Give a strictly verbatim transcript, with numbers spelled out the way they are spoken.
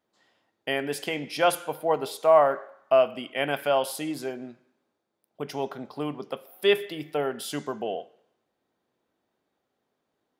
And this came just before the start of the N F L season, which will conclude with the fifty-third Super Bowl.